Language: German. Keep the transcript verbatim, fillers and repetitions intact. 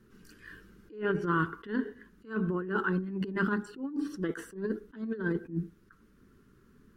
Er sagte, er wolle einen Generationswechsel einleiten.